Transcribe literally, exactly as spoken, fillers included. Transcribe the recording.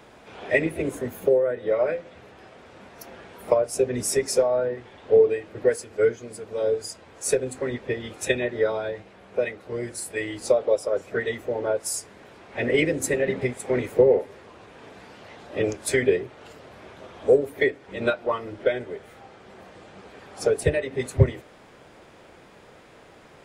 Anything from four eighty i, five seventy-six i, or the progressive versions of those, seven twenty p, ten eighty i, that includes the side-by-side three D formats, and even ten eighty p twenty-four in two D, all fit in that one bandwidth. So ten eighty p twenty-four